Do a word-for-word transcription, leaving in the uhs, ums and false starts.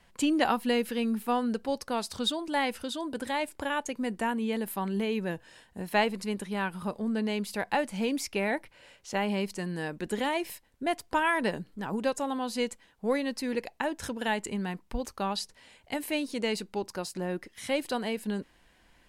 tiende aflevering van de podcast Gezond Lijf, Gezond Bedrijf praat ik met Danielle van Leeuwen, een vijfentwintigjarige onderneemster uit Heemskerk. Zij heeft een bedrijf met paarden. Nou, hoe dat allemaal zit, hoor je natuurlijk uitgebreid in mijn podcast. En vind je deze podcast leuk? Geef dan even een